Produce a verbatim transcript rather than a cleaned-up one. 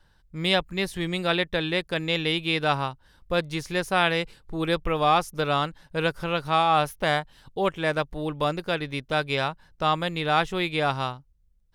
में अपने स्विमिङ आह्‌ले टल्ले कन्नै लेई गेदा हा पर जिसलै साढ़े पूरे प्रवास दरान रक्ख-रखाऽ आस्तै होटलै दा पूल बंद करी दित्ता गेआ तां में निराश होई गेआ हा।